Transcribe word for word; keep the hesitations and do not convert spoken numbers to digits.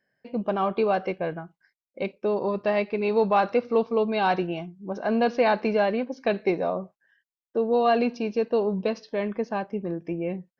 कि बनावटी बातें करना। एक तो होता है कि नहीं, वो बातें फ्लो फ्लो में आ रही हैं, बस अंदर से आती जा रही है, बस करते जाओ। तो वो वाली चीजें तो बेस्ट फ्रेंड के साथ ही मिलती है।